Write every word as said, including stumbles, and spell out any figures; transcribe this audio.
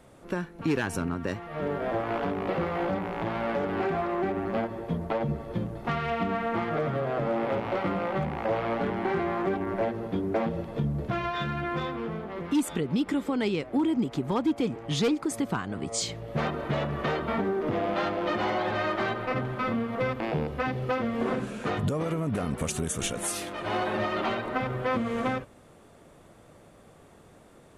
i razonode. Ispred mikrofona je urednik i voditelj Željko Stefanović. Dobar vam dan, poštovani slušalci.